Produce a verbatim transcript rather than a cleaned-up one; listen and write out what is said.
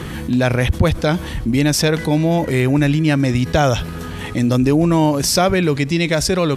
la respuesta viene a ser como eh, una línea meditada, en donde uno sabe lo que tiene que hacer o lo